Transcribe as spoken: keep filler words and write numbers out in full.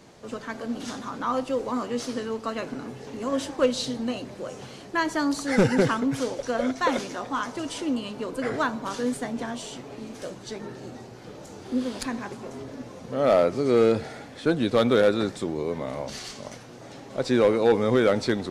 说他跟你很好，然后就网友就戏称说高嘉瑜可能以后是会是内鬼。那像是林长佐跟范云的话，就去年有这个万华跟三加十一的争议，你怎么看他的用语？啊，这个选举团队还是组合嘛，哦，啊，其实我我们非常清楚。